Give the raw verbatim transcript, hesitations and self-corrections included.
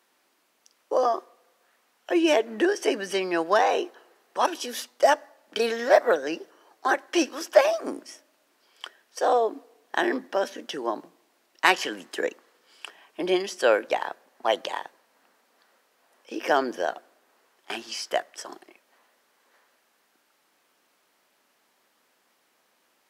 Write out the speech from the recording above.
Well, all you had to do is say it was in your way. Why would you step deliberately on people's things? So I done bust with two of them. Actually three. And then the third guy, white guy, he comes up and he steps on it.